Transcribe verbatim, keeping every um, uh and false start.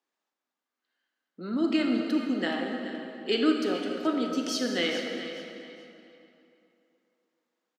Mogami Tokunai est l'auteur du premier dictionnaire.